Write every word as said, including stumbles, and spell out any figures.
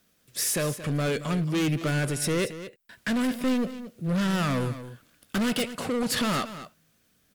self-promote. I'm really bad at it. And I think, wow. And I get caught up